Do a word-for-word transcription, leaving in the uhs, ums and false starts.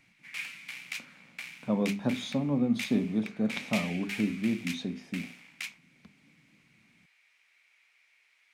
Cafodd person oedd yn sefyll ger llaw hefyd ei saethu.